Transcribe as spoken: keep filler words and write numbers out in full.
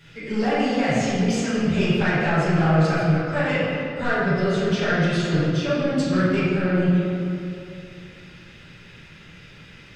Letty, yes, you recently paid five thousand dollars off of your credit card, but those were charges for the children's birthday party